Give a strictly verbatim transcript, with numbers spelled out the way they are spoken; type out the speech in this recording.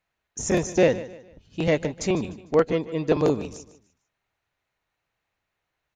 Since then, he has continued working in the movies.